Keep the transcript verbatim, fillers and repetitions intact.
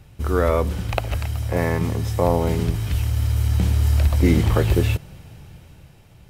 grub and installing the partition.